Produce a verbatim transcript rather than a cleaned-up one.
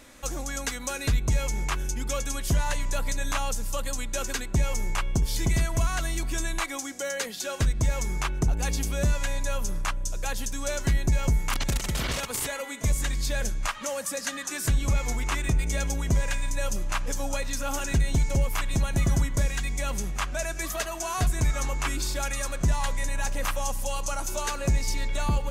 We don't get money together. You go through a trial, you ducking the laws, and fucking we ducking together. She getting wild and you kill a nigga, we bury and shovel together. I got you forever and ever. I got you through every endeavor. Never settle, we get to the cheddar. No intention to dissing you ever. We did it together, we better than ever. If a wage is a hundred and you throw a fifty, my nigga, we better together. Let a bitch fight the walls in it. I'm a beast, shawty, I'm a dog in it. I can't fall for it, but I fall in it. She a dog.